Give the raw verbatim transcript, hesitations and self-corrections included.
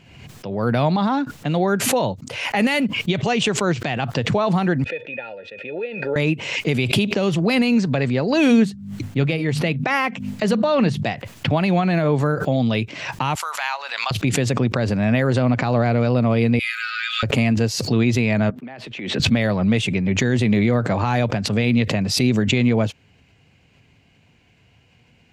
the word Omaha, and the word full. And then you place your first bet up to twelve fifty dollars. If you win, great. If you keep those winnings, but if you lose, you'll get your stake back as a bonus bet. twenty-one and over only. Offer valid and must be physically present in Arizona, Colorado, Illinois, Indiana, Kansas, Louisiana, Massachusetts, Maryland, Michigan, New Jersey, New York, Ohio, Pennsylvania, Tennessee, Virginia, West